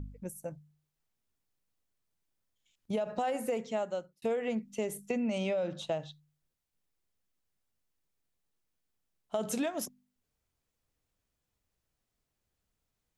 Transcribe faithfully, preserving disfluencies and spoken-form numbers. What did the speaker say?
Mısın? Yapay zekada Turing testi neyi ölçer? Hatırlıyor musun?